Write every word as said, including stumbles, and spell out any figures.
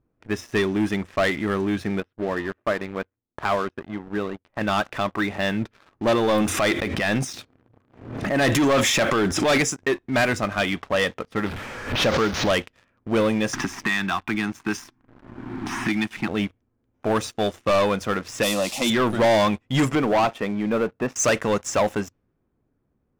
this is a losing fight. You are losing this war. You're fighting with powers that you really cannot comprehend, let alone fight against. And I do love Shepard's, well, I guess it matters on how you play it, but sort of Shepard's, like, willingness to stand up against this significantly forceful foe and sort of saying, like, hey, you're wrong, you've been watching, you know that this cycle itself is